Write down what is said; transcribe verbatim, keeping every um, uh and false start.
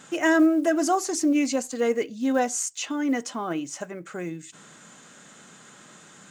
Um, there was also some news yesterday that U S China ties have improved.